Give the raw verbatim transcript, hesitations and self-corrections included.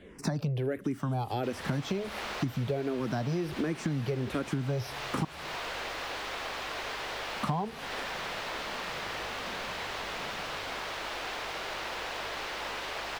taken directly from our artist coaching. If you don't know what that is, make sure you get in touch with us. Com.